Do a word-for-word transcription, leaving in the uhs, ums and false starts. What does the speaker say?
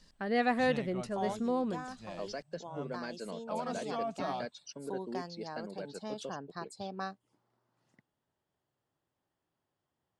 I never heard of it until this moment. Els actes programats en el calendari d'activitats són gratuïts i estan oberts a tots els públics.